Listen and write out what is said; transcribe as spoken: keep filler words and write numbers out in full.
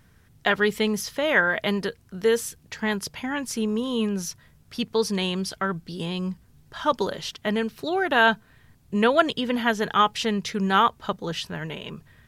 everything's fair. And this transparency means people's names are being published. And in Florida, no one even has an option to not publish their name.